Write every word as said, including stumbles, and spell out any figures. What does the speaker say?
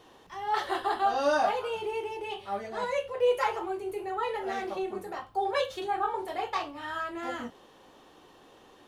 เออเฮ้ยดีดีดีดีเอายังไงเฮ้ยกูดีใจกับมึงจริงๆนะเว้ยนานๆทีมึงจะแบบกูไม่คิดเลยว่ามึงจะได้แต่งงานอ่ะ